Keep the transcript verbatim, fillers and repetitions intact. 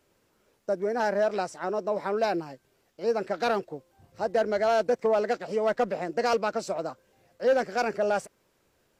dadweynaha reer laascaanoodna waxaanu leenahay ciidanka qaranku hadda magaalada dadka waa laga qaxiyo way ka baxeen dagaal baa ka socda ciidanka qaranka laas